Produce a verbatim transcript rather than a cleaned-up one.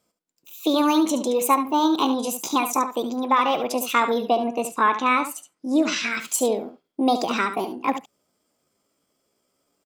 feeling to do something and you just can't stop thinking about it, which is how we've been with this podcast, you have to make it happen. Okay.